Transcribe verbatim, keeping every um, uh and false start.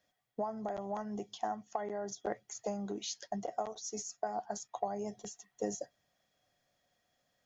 One by one the camp-fires were extinguished, and the oases fell as quiet as the desert.